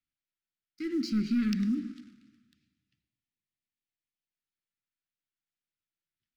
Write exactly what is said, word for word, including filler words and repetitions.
Didn't you hear him?